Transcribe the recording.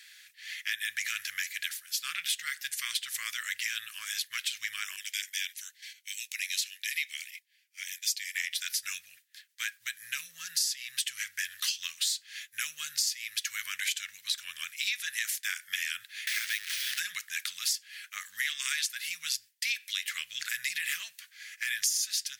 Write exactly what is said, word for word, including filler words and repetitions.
and, and begun to make a difference. Not a distracted foster father, again, as much as we might honor that man for uh, opening his home to anybody uh, in this day and age, that's noble. But but no one seems to have been close. No one seems to have understood what was going on, even if that man, having pulled in with Nicholas, uh, realized that he was deeply troubled and needed help, and insisted